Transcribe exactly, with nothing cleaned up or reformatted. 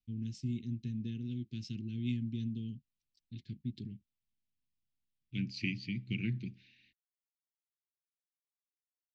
aún así entenderlo y pasarla bien viendo el capítulo. Bueno, sí, sí, correcto.